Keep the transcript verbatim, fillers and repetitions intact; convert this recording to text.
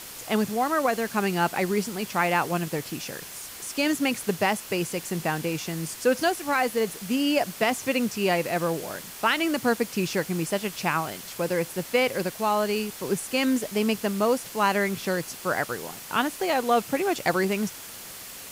And with warmer weather coming up, I recently tried out one of their t-shirts. Skims makes the best basics and foundations, so it's no surprise that it's the best fitting tee I've ever worn. Finding the perfect t-shirt can be such a challenge, whether it's the fit or the quality, but with Skims, they make the most flattering shirts for everyone. Honestly, I love pretty much everything